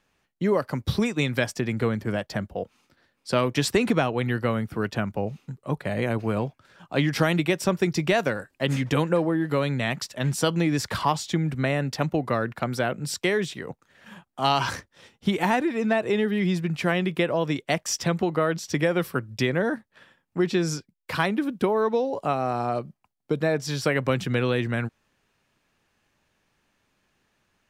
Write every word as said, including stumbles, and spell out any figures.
you are completely invested in going through that temple. So just think about when you're going through a temple. Okay, I will. Uh, you're trying to get something together, and you don't know where you're going next, and suddenly this costumed man temple guard comes out and scares you. Uh, he added in that interview he's been trying to get all the ex-temple guards together for dinner, which is kind of adorable, uh, but that's just like a bunch of middle-aged men.